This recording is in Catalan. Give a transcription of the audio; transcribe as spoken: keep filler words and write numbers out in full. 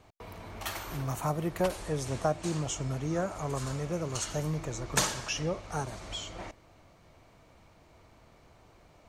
La fàbrica és de tàpia i maçoneria a la manera de les tècniques de construcció àrabs.